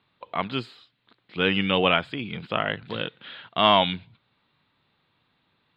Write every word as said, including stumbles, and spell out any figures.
I'm just letting you know what I see. I'm sorry, but um,